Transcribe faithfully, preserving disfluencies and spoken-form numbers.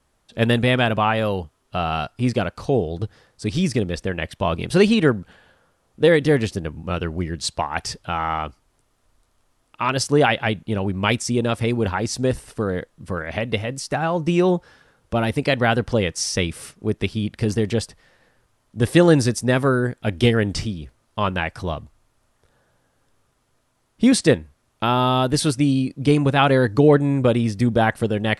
And then Bam Adebayo, uh, he's got a cold, so he's going to miss their next ball game. So the Heat are they're they're just in another weird spot. Uh, honestly, I, I you know we might see enough Haywood Highsmith for for a head to head style deal, but I think I'd rather play it safe with the Heat because they're just the fill-ins. It's never a guarantee on that club. Houston. Uh, this was the game without Eric Gordon, but he's due back for their next